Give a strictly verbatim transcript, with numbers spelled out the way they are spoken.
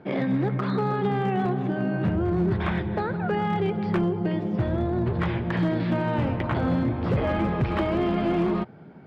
In the corner of the room, not ready to resume, 'cause I am taking